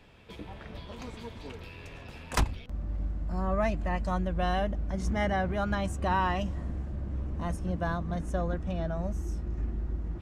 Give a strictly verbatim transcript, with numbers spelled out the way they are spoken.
All right, back on the road. I just met a real nice guy asking about my solar panels.